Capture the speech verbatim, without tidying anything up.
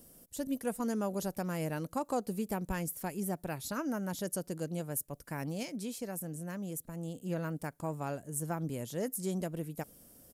Przed mikrofonem Małgorzata Majeran-Kokot. Witam Państwa i zapraszam na nasze cotygodniowe spotkanie. Dziś razem z nami jest pani Jolanta Kowal z Wambierzyc. Dzień dobry, witam.